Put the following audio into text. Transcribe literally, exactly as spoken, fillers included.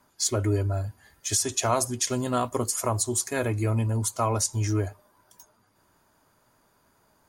Sledujeme, že se část vyčleněná pro francouzské regiony neustále snižuje.